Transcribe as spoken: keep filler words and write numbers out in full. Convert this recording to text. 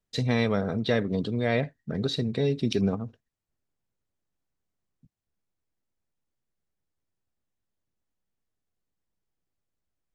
xê hai và Anh trai vượt ngàn chông gai á, bạn có xem cái chương trình nào không?